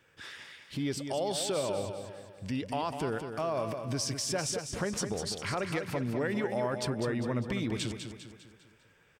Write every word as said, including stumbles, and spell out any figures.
He is, he is also, also the, the author, author of The Success, Success Principles, Principles, How to Get from Where You Are to Where You Want to Be, which is